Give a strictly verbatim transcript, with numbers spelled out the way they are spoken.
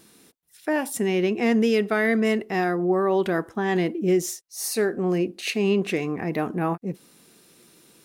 Fascinating. And the environment, our world, our planet is certainly changing. I don't know if